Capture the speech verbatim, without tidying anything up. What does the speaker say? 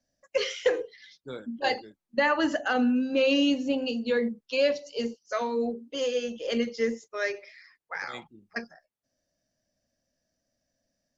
Good, but good. That was amazing. Your gift is so big, and it just like, wow. Thank you.